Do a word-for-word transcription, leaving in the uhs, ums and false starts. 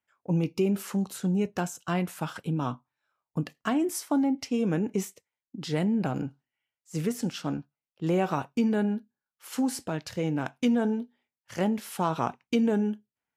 Und mit denen funktioniert das einfach immer. Und eins von den Themen ist Gendern. Sie wissen schon, LehrerInnen, FußballtrainerInnen, RennfahrerInnen,